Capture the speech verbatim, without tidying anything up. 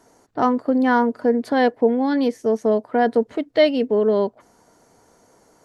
난 그냥 근처에 공원이 있어서 그래도 풀떼기 보러